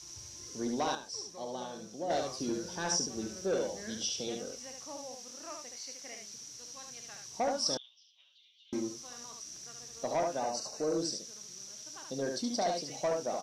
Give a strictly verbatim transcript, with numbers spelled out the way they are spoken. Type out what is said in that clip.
Relax, allowing blood to passively fill each chamber. Heart sounds are due to the heart valves closing. And there are two types of heart valves.